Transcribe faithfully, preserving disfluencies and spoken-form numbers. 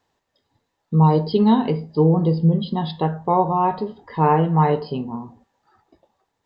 Meitinger ist Sohn des Münchner Stadtbaurates Karl Meitinger.